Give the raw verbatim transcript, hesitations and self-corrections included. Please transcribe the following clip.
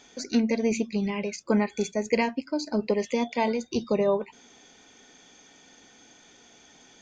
interdisciplinares con artistas gráficos, autores teatrales y coreógrafos.